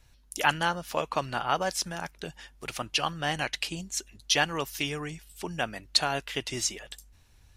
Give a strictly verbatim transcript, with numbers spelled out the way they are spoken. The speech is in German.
Die Annahme vollkommener Arbeitsmärkte wurde von John Maynard Keynes in General Theory fundamental kritisiert.